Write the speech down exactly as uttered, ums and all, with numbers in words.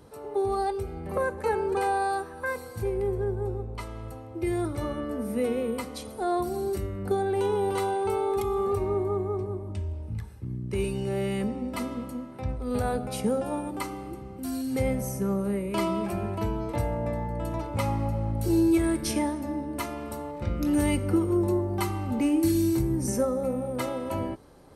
buồn qua cơn mơ hát điệu đưa hồn về trong cô liêu. Tình em lạc trốn mê rồi, nhớ chăng người cũ đi rồi.